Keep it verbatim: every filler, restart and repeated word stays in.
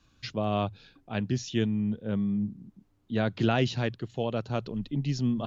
war, ein bisschen ähm, ja, Gleichheit gefordert hat. Und in diesem